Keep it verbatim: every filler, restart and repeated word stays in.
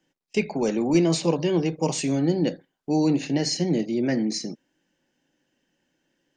Tikwal, win aṣurdi d ipuṛsyunen, wwin-fen-asen d yiman-nsen.